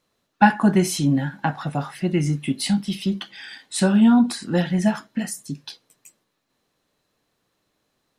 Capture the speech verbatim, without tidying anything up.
Paco Dessina, après avoir fait des études scientifiques, s'oriente vers les arts plastiques.